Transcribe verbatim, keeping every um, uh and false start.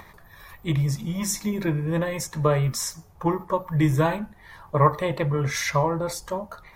It is easily recognized by its bullpup design, rotatable shoulder stock,